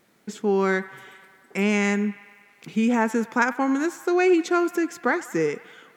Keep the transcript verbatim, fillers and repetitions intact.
for, and he has his platform, and this is the way he chose to express it.